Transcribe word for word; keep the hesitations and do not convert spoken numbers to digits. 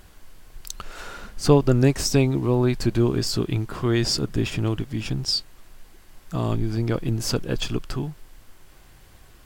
So the next thing really to do is to increase additional divisions uh, using your insert edge loop tool.